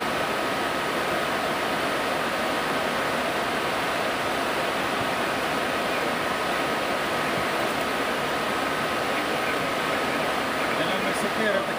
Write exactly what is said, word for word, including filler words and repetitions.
Nella messa